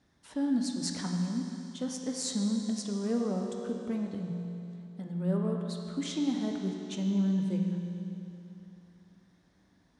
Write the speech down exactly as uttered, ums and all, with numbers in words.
Furness was coming in just as soon as the railroad could bring it in, and the railroad was pushing ahead with genuine vigor.